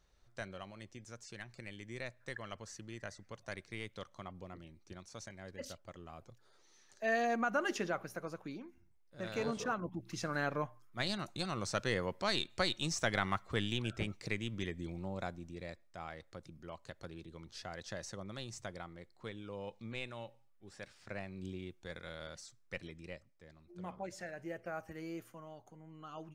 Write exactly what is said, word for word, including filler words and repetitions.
Tendo la monetizzazione anche nelle dirette con la possibilità di supportare i creator con abbonamenti. Non so se ne avete eh, già parlato. Eh, ma da noi c'è già questa cosa qui? Perché eh, non ce l'hanno tutti, se non erro. Ma io, no, io non lo sapevo. Poi, poi Instagram ha quel limite incredibile di un'ora di diretta e poi ti blocca e poi devi ricominciare. Cioè, secondo me Instagram è quello meno user friendly per, per le dirette. Non ma poi sai, la diretta da telefono con un audio